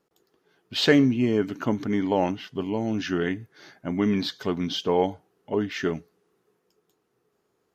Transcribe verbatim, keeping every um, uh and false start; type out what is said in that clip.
The same year the company launched the lingerie and women's clothing store Oysho.